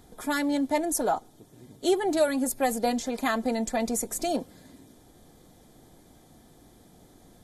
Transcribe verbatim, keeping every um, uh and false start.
Crimean Peninsula, even during his presidential campaign in twenty sixteen.